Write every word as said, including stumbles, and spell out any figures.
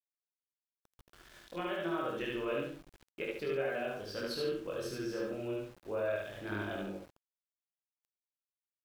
طبعا عندنا هذا الجدول يعتمد على تسلسل واسم الزبون وهنا